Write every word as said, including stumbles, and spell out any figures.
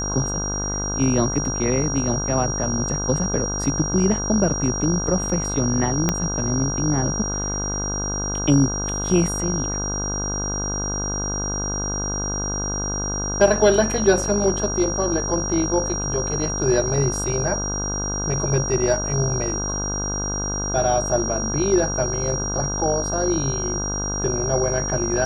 cosas. Y digamos que tú quieres, digamos que abarcar muchas cosas, pero si tú pudieras convertirte en un profesional instantáneamente en algo, ¿en qué sería? ¿Te recuerdas que yo hace mucho tiempo hablé contigo que yo quería estudiar medicina? Me convertiría en un médico para salvar vidas también, entre otras cosas, y tener una buena calidad.